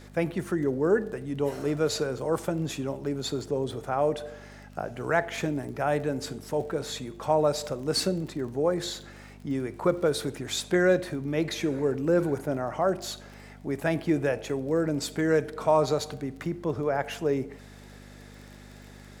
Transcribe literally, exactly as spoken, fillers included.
Thank you for your word, that you don't leave us as orphans. You don't leave us as those without uh, direction and guidance and focus. You call us to listen to your voice. You equip us with your Spirit who makes your word live within our hearts. We thank you that your word and Spirit cause us to be people who actually